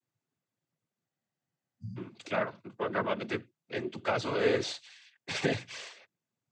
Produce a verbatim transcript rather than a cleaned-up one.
Claro, pues normalmente en tu caso es